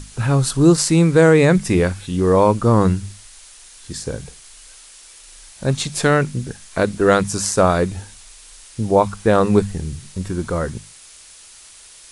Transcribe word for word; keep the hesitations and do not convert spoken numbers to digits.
"The house will seem very empty after you're all gone," she said. And she turned at Durrance's side and walked down with him into the garden.